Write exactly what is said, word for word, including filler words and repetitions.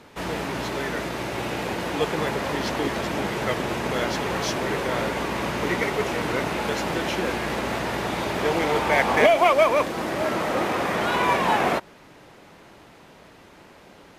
twenty minutes later, looking like a Three Stooges movie covered in plastic, I swear to God. Well, you got a good thing, man. That's some good shit. Then we went back there. Whoa, whoa, whoa, whoa!